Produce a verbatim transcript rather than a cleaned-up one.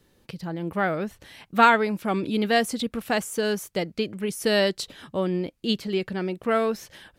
Italian growth, varying from university professors that did research on Italy economic growth